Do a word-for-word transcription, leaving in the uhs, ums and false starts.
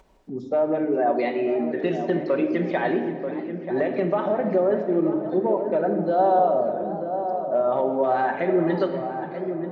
مستقبل او يعني بترسم طريق تمشي عليه. لكن بقى حوار الجواز والخطوبه والكلام ده، آه، هو حلو ان انت